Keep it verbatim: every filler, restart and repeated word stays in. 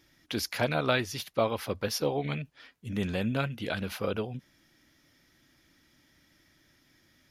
Gibt es keinerlei sichtbare Verbesserungen in den Ländern, die eine Förderung